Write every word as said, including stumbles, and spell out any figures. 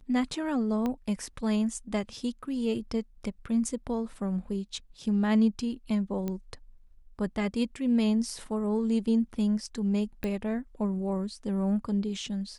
Natural law explains that he created the principle from which humanity evolved, but that it remains for all living things to make better or worse their own conditions.